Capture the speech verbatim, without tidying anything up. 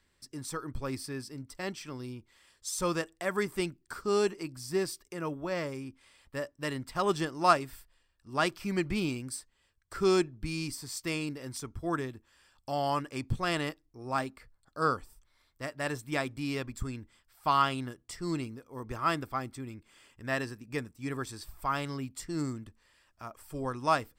in certain places intentionally so that everything could exist in a way that, that intelligent life, like human beings, could be sustained and supported on a planet like Earth. That that is the idea between fine tuning, or behind the fine tuning, and that is that, again, that the universe is finely tuned uh, for life.